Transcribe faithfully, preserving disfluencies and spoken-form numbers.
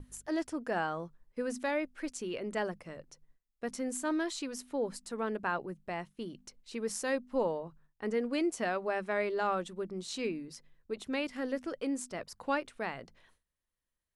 A little girl, who was very pretty and delicate, but in summer she was forced to run about with bare feet. She was so poor, and in winter wear very large wooden shoes, which made her little insteps quite red.